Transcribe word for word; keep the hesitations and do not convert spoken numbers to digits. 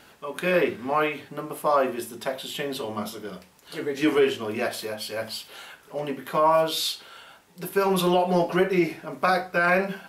Okay, my number five is the Texas Chainsaw Massacre. The original. The original, yes, yes, yes. Only because the film's a lot more gritty, and back then